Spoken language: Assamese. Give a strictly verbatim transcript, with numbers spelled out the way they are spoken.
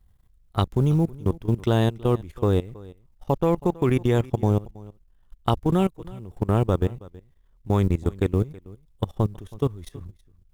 আপুনি মোক নতুন ক্লায়েণ্টৰ বিষয়ে সতৰ্ক কৰি দিয়াৰ সময়ত আপোনাৰ কথা নুশুনাৰ বাবে মই নিজকে লৈ অসন্তুষ্ট হৈছোঁ।